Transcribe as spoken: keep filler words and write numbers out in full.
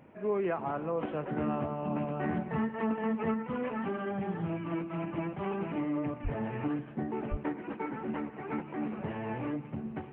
gooya calooshaka